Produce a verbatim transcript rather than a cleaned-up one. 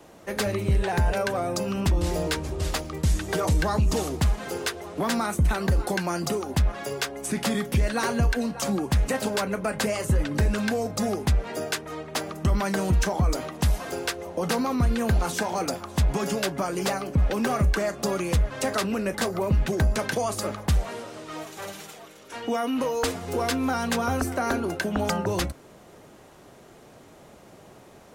Yo, Wambo, one man stand the commando. Security Pielala untu, that one about dancing, then the more go. Domanyon taller, or Domamanyon asola, Bojo Baliang, or not a factory, take a Munaka Wambo, the poster. Wambo, one man, one stand, Kumongo.